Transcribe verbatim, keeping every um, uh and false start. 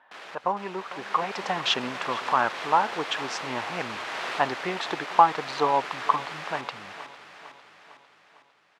The pony looked with great attention into a firefly which was near him, and appeared to be quite absorbed in contemplating it.